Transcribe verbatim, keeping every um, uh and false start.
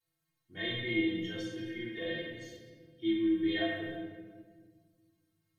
Maybe in just a few days he will be up with it.